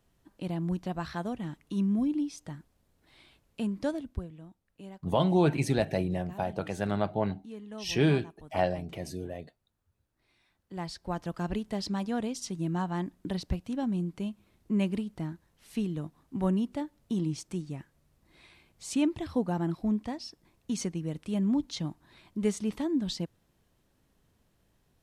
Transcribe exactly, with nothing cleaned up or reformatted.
Era muy trabajadora y muy lista. En todo el pueblo era Van Gogh ízületei nem fájtak ezen a napon, sőt, ellenkezőleg. Las cuatro cabritas mayores se llamaban respectivamente Negrita, Filo, Bonita y Listilla. Siempre jugaban juntas y se divertían mucho, deslizándose